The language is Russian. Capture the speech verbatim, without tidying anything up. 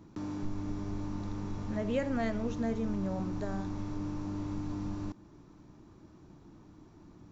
наверное нужно ремнем да